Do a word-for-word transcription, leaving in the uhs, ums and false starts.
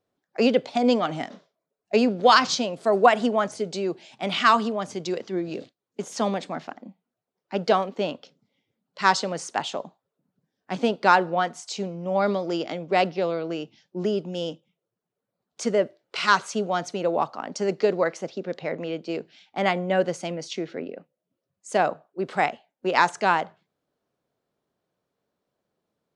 Are you depending on him? Are you watching for what he wants to do and how he wants to do it through you? It's so much more fun. I don't think passion was special. I think God wants to normally and regularly lead me to the paths he wants me to walk on, to the good works that he prepared me to do. And I know the same is true for you. So we pray. We ask God